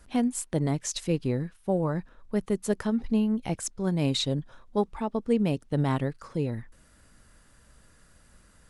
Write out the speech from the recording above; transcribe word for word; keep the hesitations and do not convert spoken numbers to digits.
Hence, the next figure, four, with its accompanying explanation, will probably make the matter clear.